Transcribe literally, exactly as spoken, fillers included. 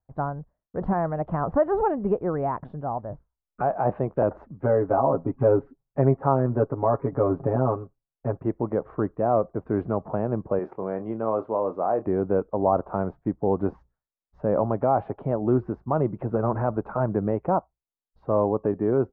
on retirement accounts. So I just wanted to get your reaction to all this. I, I think that's very valid, because anytime that the market goes down and people get freaked out, if there's no plan in place, Luann, you know as well as I do that a lot of times people just say, oh my gosh, I can't lose this money because I don't have the time to make up. So what they do is